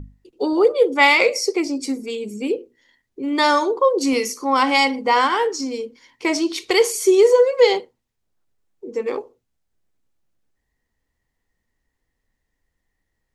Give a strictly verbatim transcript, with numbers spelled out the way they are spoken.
O universo que a gente vive não condiz com a realidade que a gente precisa viver, entendeu?